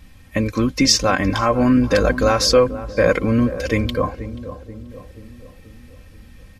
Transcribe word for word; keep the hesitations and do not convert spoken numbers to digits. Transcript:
Englutis la enhavon de la glaso per unu trinko.